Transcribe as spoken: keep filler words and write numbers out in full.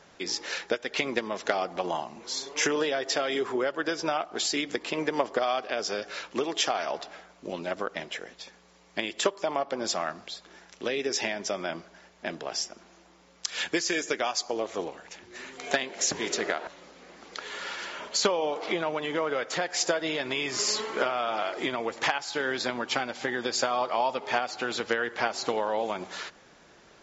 that the kingdom of God belongs. Truly, I tell you, whoever does not receive the kingdom of God as a little child will never enter it." And he took them up in his arms, laid his hands on them, and blessed them. This is the gospel of the Lord. Thanks be to God. So, you know, when you go to a text study and these, uh, you know, with pastors and we're trying to figure this out, all the pastors are very pastoral, and